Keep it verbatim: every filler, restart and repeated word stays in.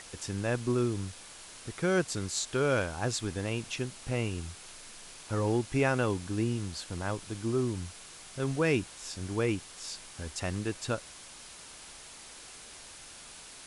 but in their bloom. The curtains stir as with an ancient pain. Her old piano gleams from out the gloom, and waits and waits her tender touch.